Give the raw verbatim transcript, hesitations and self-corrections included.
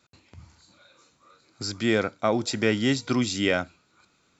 сбер а у тебя есть друзья